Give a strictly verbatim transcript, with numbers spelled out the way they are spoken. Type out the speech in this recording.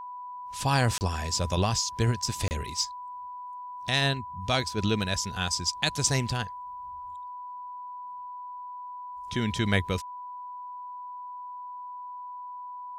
Fireflies are the lost spirits of fairies. And bugs with luminescent asses at the same time. Two and two make both.